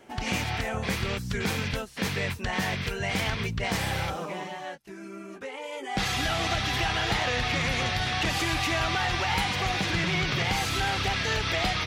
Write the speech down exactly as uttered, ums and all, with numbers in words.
This day we go through the sleepless night to let me down. Nobody's gonna let us in. Can't you hear my words for screaming? There's no got to bed.